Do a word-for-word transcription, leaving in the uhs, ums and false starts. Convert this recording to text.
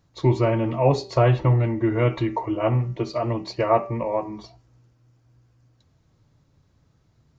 Zu seinen Auszeichnungen gehört die Collane des Annunziaten-Ordens.